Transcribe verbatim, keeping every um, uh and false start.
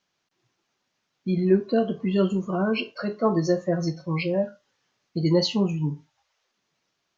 Il est l'auteur de plusieurs ouvrages traitant des affaires étrangères et des Nations unies.